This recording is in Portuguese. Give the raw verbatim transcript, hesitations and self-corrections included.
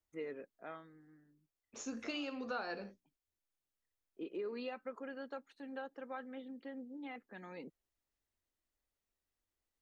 dizer, hum, Se queria mudar. eu ia à procura de outra oportunidade de trabalho mesmo tendo dinheiro, porque eu não ia.